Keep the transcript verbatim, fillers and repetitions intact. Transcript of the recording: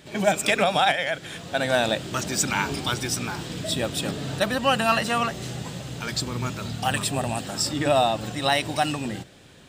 Basket mama ya kan. Mana gimana Lek? Pasti senang, pasti senang. Siap siap. Tapi apa dengan Lek siapa Lek? Alex Sumarmata. Alex Sumarmata. Siap. Berarti laiku kandung nih.